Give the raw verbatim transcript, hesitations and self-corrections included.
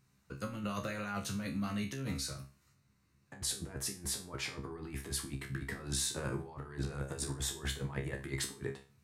with them, and are they allowed to make money doing so? And so that's in somewhat sharper relief this week because uh, water is a, is a resource that might yet be exploited.